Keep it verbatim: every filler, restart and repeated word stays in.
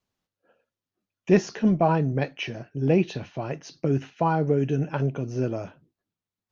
This combined mecha later fights both Fire Rodan and Godzilla.